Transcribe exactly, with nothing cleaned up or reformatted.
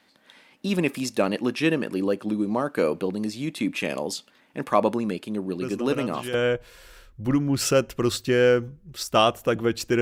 Even if he's done it legitimately, like Louis Marco, building his YouTube channels and probably making a really good living off it. Budu muset prostě vstát tak ve čtyři